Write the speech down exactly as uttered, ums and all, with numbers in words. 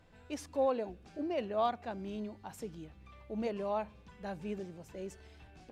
Escolham o melhor caminho a seguir, o melhor da vida de vocês,